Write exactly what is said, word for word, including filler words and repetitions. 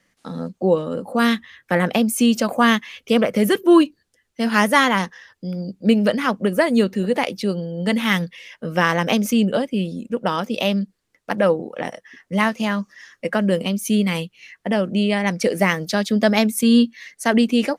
ờ, của khoa và làm M-C cho khoa thì em lại thấy rất vui. Thế hóa ra là, ừm, mình vẫn học được rất là nhiều thứ tại trường ngân hàng và làm M-C nữa, thì lúc đó thì em bắt đầu là lao theo cái con đường M-C này, bắt đầu đi, a, làm trợ giảng cho trung tâm M-C, sau đi thi các